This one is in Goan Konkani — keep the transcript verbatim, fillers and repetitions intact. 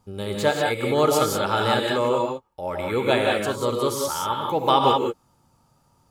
चेन्नईच्या एग्मोर संग्रहालयांतलो ऑडियो गायडाचो दर्जो सामको बाबत.